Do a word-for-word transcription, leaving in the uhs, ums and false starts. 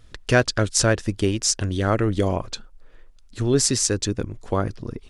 cat outside the gates and the outer yard. Ulysses said to them quietly,